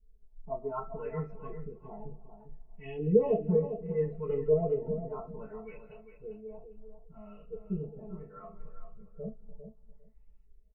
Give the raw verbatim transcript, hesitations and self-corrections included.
of the oscillator such as this one. And the millisync is what I'm driving the oscillator with. That's the, uh, the speed generator output. Okay?